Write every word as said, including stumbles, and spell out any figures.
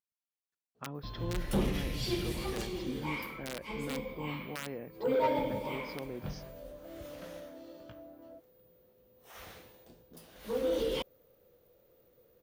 I was told by my instructor to use a non-foam wire to cut metal solids.